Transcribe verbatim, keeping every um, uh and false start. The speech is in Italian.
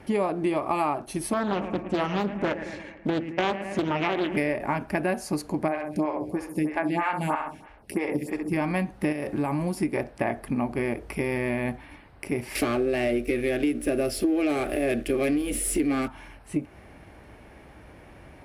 Io, oddio, allora, ci sono effettivamente dei prezzi, magari che anche adesso ho scoperto questa italiana che effettivamente la musica è techno, che, che- che fa lei, che realizza da sola, è giovanissima, si